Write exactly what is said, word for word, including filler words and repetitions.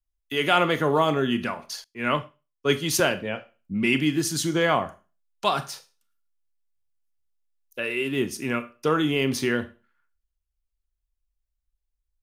you got to make a run or you don't, you know? Like you said, yeah. maybe this is who they are. But it is, you know, thirty games here.